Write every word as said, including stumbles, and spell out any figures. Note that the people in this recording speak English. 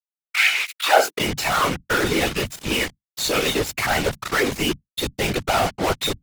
I've just been in town earlier this year, so it is kind of crazy to think about what to